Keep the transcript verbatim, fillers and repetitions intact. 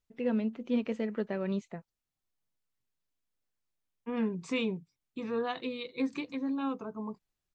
prácticamente tiene que ser el protagonista. Mm, sí, y, toda- y es que esa es la otra, como